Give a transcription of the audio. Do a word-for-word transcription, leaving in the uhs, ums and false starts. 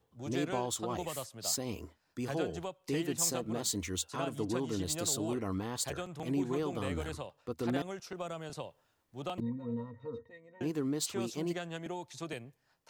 Nabal's wife, saying, Behold, David sent messengers out of the wilderness to salute our master, and he railed on them. But the men neither missed we any